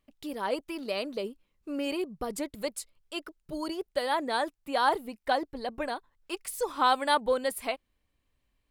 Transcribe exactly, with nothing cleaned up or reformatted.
ਕਿਰਾਏ 'ਤੇ ਲੈਣ ਲਈ ਮੇਰੇ ਬਜਟ ਵਿੱਚ ਇੱਕ ਪੂਰੀ ਤਰ੍ਹਾਂ ਨਾਲ ਤਿਆਰ ਵਿਕਲਪ ਲੱਭਣਾ ਇੱਕ ਸੁਹਾਵਣਾ ਬੋਨਸ ਹੈ।